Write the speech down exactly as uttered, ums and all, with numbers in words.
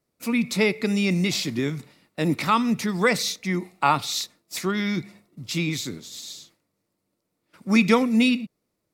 taken the initiative and come to rescue us through Jesus. We don't need